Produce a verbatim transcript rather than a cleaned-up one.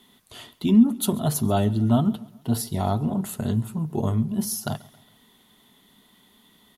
Die Nutzung als Weideland, das Jagen und Fällen von Bäumen ist sei.